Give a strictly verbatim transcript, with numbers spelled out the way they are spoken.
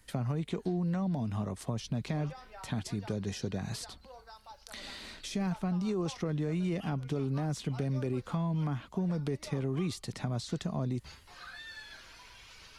کشورهایی که او نام آنها را فاش نکرد ترتیب داده شده است. شهروندی استرالیایی عبدالناصر بمبریکا محکوم به تروریست توسط عالی